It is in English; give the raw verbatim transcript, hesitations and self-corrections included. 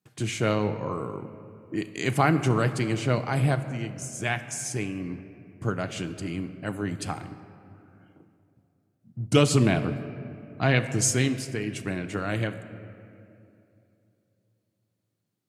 to show, or if I'm directing a show, I have the exact same production team every time. Doesn't matter. I have the same stage manager. I have